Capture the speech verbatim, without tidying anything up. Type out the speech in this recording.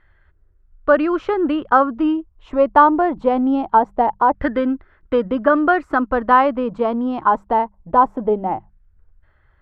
पर्युशण दी अवधि श्वेतांबर जैनियें आस्तै अट्ठ दिन ते दिगंबर संप्रदाय दे जैनियें आस्तै दस दिन ऐ।